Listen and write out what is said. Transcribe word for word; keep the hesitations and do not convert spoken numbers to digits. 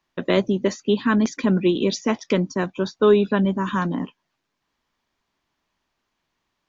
ryfedd i ddysgu hanes Cymru i'r set gyntaf dros ddwy flynedd a hanner.